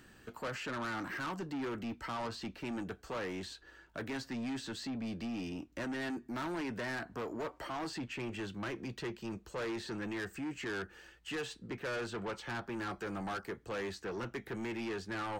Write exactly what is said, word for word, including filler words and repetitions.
The question around how the D O D policy came into place against the use of C B D, and then not only that, but what policy changes might be taking place in the near future just because of what's happening out there in the marketplace. The Olympic Committee is now